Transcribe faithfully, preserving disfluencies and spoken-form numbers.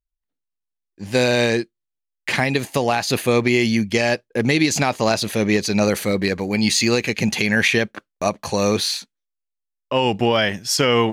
the kind of thalassophobia you get, maybe it's not thalassophobia, it's another phobia, but when you see like a container ship up close. Oh boy. So